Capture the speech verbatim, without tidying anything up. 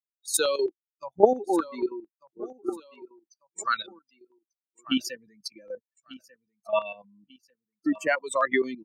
So the whole ordeal, so, the whole ordeal, so, trying to ordeal, piece everything together. Piece everything. Um, piece everything. Group chat was arguing